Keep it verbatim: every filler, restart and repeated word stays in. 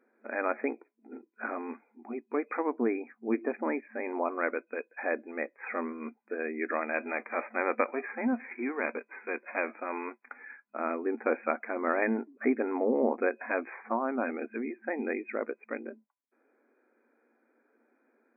And I think um, we we probably, we've definitely seen one rabbit that had mets from the uterine adenocarcinoma, but we've seen a few rabbits that have um, uh, lymphosarcoma and even more that have thymomas. Have you seen these rabbits, Brendan?